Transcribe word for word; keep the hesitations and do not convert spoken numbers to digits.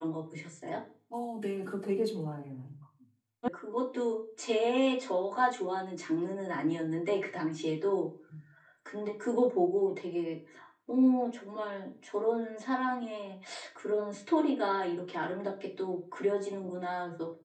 그런 거 보셨어요? 어 네. 그거 되게 좋아해요. 그것도 제 저가 좋아하는 장르는 아니었는데 그 당시에도 음. 근데 그거 보고 되게 '어 정말 저런 사랑의 그런 스토리가 이렇게 아름답게 또 그려지는구나.' 그래서